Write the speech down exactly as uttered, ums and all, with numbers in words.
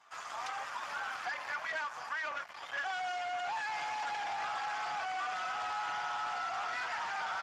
Hey, can we have some real enthusiasm?